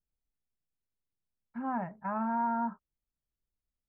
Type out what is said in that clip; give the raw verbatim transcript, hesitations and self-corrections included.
はい。ああ、